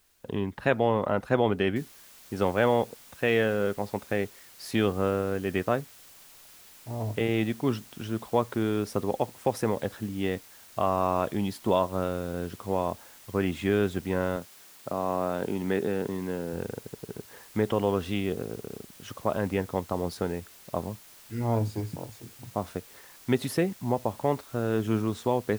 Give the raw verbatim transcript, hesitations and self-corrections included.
une très bon, un très bon début. Ils ont vraiment très euh, concentré sur euh, les détails. Ah, Et du coup, je, je crois que ça doit forcément être lié à une histoire, euh, je crois, religieuse, ou bien à une, mé- euh, une euh, méthodologie, euh, je crois, indienne, comme tu as mentionné avant. ouais, c'est ça, c'est ça. Parfait. Mais tu sais, moi, par contre, euh, je joue soit au P C,